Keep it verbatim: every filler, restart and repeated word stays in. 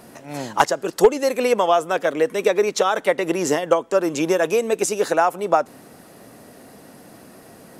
अच्छा, फिर थोड़ी देर के लिए मवाजना कर लेते हैं कि अगर ये चार कैटेगरीज हैं, डॉक्टर, इंजीनियर, अगेन मैं किसी के खिलाफ नहीं बात